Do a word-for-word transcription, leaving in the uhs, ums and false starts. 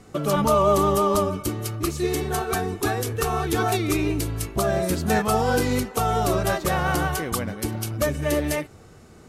Tu amor, y si no lo encuentro yo aquí, pues me voy por allá. Qué buena que está. Desde el